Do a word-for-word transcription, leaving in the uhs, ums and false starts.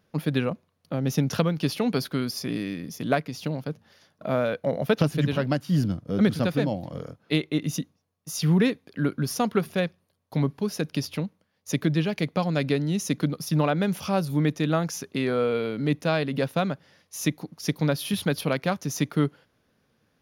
On le fait déjà. Euh, mais c'est une très bonne question parce que c'est, c'est la question en fait. Euh, en, en fait, ça, on c'est fait du déjà... pragmatisme, euh, non, mais tout, tout simplement. À fait. Euh... Et, et, et si, si vous voulez, le, le simple fait qu'on me pose cette question, c'est que déjà quelque part on a gagné. C'est que si dans la même phrase vous mettez Lynx et euh, Meta et les GAFAM, c'est, qu- c'est qu'on a su se mettre sur la carte et c'est que